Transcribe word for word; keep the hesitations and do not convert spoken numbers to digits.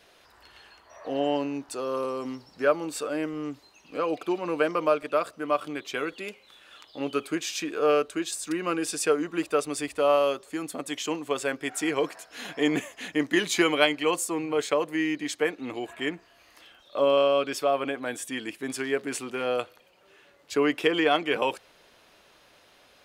Und ähm, wir haben uns im ja, Oktober, November mal gedacht, wir machen eine Charity. Und unter Twitch-Streamern äh, Twitch ist es ja üblich, dass man sich da vierundzwanzig Stunden vor seinem P C hockt, in den Bildschirm reinglotzt und man schaut, wie die Spenden hochgehen. Äh, das war aber nicht mein Stil. Ich bin so eher ein bisschen der Joey Kelly angehaucht.